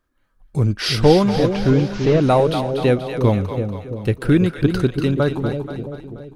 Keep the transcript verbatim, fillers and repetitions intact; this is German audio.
Und schon ertönt sehr laut der Gong. Der König betritt den Balkon.